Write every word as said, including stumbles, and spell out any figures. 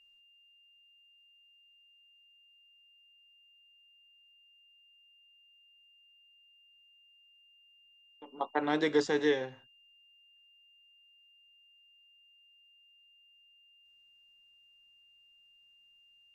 Makan aja gas aja ya.